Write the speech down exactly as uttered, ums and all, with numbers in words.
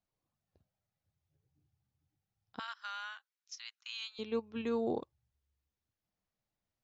Ага, цветы я не люблю.